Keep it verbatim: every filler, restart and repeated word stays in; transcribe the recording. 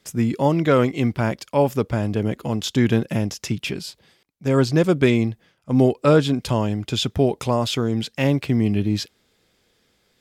the ongoing impact of the pandemic on students and teachers. There has never been a more urgent time to support classrooms and communities.